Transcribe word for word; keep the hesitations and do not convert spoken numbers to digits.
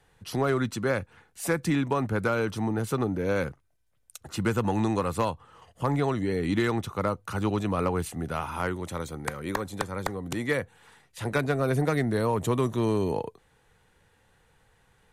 중화요리집에 세트 일 번 배달 주문했었는데 집에서 먹는 거라서 환경을 위해 일회용 젓가락 가져오지 말라고 했습니다. 아이고 잘하셨네요. 이건 진짜 잘하신 겁니다. 이게 잠깐 잠깐의 생각인데요. 저도 그